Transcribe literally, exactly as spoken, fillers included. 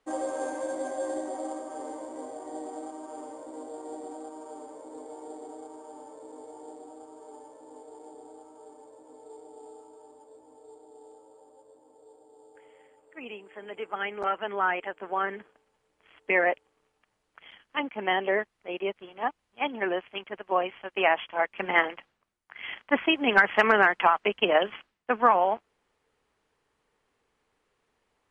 Greetings in the divine love and light of the One Spirit. I'm Commander Lady Athena, and you're listening to the voice of the Ashtar Command. This evening, our seminar topic is the role